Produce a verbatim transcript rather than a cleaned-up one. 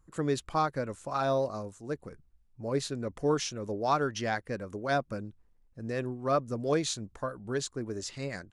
from his pocket a phial of liquid, moistened a portion of the water jacket of the weapon, and then rubbed the moistened part briskly with his hand.